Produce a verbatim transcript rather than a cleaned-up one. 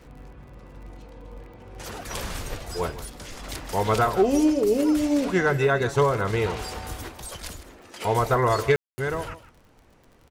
Bueno, vamos a matar. ¡Uh! ¡Uh! ¡Qué cantidad que son, amigos! Vamos a matar los arqueros primero.